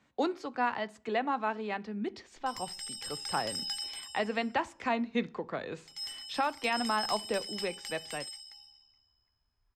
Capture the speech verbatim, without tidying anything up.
Und sogar als Glamour-Variante mit Swarovski-Kristallen. Also wenn das kein Hingucker ist. Schaut gerne mal auf der Uvex-Website